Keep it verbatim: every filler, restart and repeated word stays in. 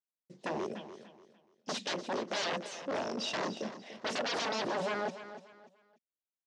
İşteki, evet, yani şeydi. Mesela ben izlemek